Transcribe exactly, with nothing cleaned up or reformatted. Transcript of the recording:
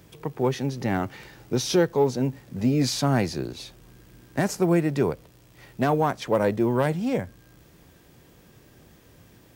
proportions down, the circles in these sizes. That's the way to do it. Now watch what I do right here.